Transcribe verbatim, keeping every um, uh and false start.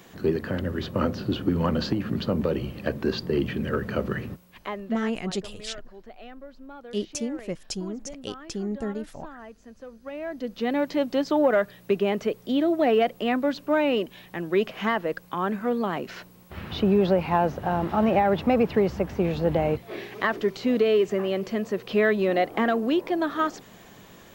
The kind of responses we want to see from somebody at this stage in their recovery. And My Education, eighteen fifteen to eighteen thirty-four. Since a rare degenerative disorder began to eat away at Amber's brain and wreak havoc on her life. She usually has, um, on the average, maybe three to six seizures a day. After two days in the intensive care unit and a week in the hospital,